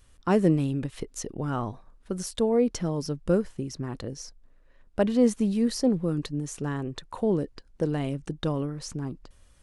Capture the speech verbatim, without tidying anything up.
Either name befits it well, for the story tells of both these matters, but it is the use and wont in this land to call it the Lay of the Dolorous Knight.